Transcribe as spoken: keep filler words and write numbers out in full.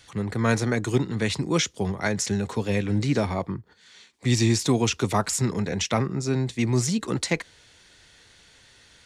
und gemeinsam ergründen, welchen Ursprung einzelne Choräle und Lieder haben, wie sie historisch gewachsen und entstanden sind, wie Musik und Text